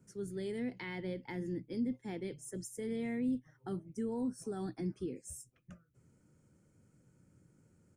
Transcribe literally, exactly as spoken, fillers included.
was later added as an independent subsidiary of Duell, Sloan and Pearce.